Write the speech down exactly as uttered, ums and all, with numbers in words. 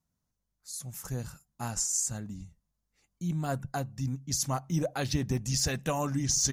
Son frère As-Salih, Imad ad-Din Ismail, âgé de dix-sept ans, lui succède.